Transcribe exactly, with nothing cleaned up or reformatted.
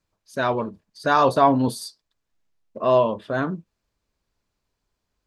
ساعة برضه، ساعة وساعة ونص. اه فاهم.